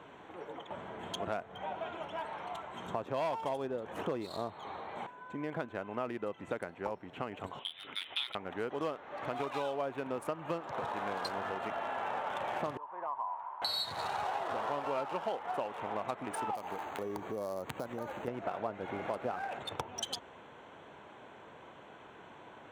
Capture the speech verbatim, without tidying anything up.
老泰，好球，高位的侧影啊！今天看起来农大利的比赛感觉要比上一场好。看感觉波顿传球之后外线的三分，可惜没有能够投进。上球非常好，转换过来之后造成了哈克里斯的犯规，为一个三年十天一百万的这个报价。